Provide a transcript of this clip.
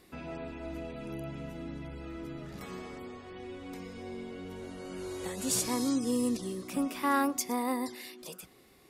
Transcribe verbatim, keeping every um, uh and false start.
ตอนที่ฉันยืนอยู่ข้างๆเธอ